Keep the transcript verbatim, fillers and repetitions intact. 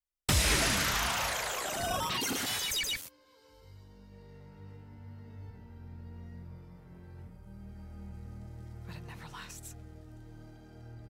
But it never lasts.